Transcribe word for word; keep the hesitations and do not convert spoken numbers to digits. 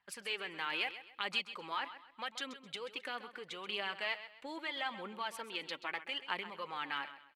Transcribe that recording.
வசுதேவன் நாயர், அஜித் குமார் மற்றும் ஜோதிகாவுக்கு ஜோடியாக பூவெல்லாம் முன்வாசம் என்ற படத்தில் அறிமுகமானார்.